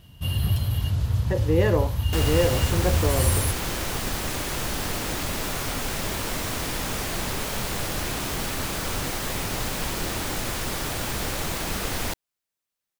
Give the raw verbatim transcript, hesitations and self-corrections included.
È vero, è vero, sono d'accordo.